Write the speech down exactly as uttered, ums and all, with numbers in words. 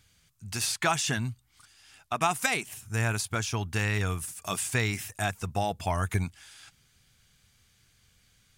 discussion about faith. They had a special day of, of faith at the ballpark, and